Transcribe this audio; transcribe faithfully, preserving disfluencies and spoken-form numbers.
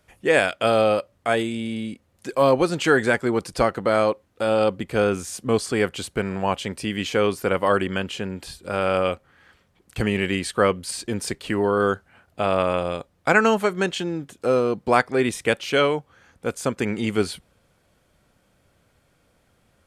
Yeah, uh, I uh, wasn't sure exactly what to talk about uh, because mostly I've just been watching T V shows that I've already mentioned. Uh, Community, Scrubs, Insecure. Uh, I don't know if I've mentioned uh, Black Lady Sketch Show. That's something Eva's